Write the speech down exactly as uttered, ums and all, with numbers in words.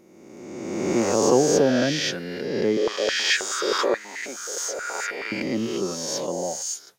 also mentioned they influence a lot.